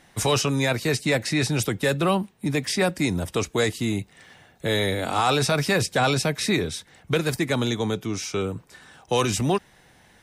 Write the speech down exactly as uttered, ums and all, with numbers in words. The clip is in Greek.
Εφόσον οι αρχές και οι αξίες είναι στο κέντρο, η δεξιά τι είναι? Αυτός που έχει ε, άλλες αρχές και άλλες αξίες. Μπερδευτήκαμε λίγο με τους ε, ορισμούς.